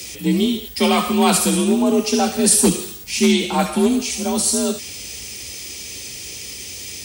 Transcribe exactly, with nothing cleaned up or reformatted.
De nici ăla cunoaște numărul, ci l-a crescut. Și atunci vreau să